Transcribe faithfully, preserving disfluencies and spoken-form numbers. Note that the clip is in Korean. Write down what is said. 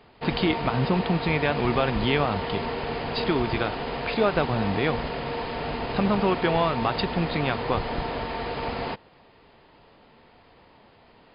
특히 만성 통증에 대한 올바른 이해와 함께 치료 의지가 필요하다고 하는데요. 삼성서울병원 마취통증의학과